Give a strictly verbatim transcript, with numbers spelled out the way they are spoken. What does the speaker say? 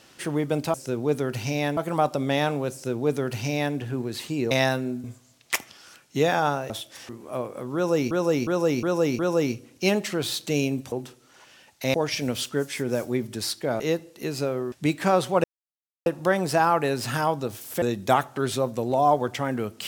We've been talking about the withered hand, talking about the man with the withered hand who was healed. And yeah, a, a really, really, really, really, really interesting portion of Scripture that we've discussed. It is a, because what it brings out is how the, the doctors of the law were trying to accuse